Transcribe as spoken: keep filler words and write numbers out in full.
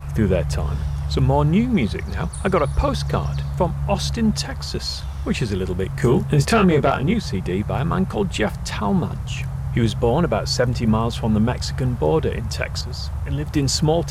through that time. Some more new music now. I got a postcard from Austin, Texas, which is a little bit cool. And it's telling me about a new C D by a man called Jeff Talmadge. He was born about seventy miles from the Mexican border in Texas and lived in small